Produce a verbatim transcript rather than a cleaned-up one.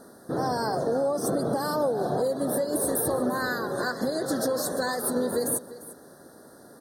Ah, o hospital ele vem se somar à rede de hospitais universitários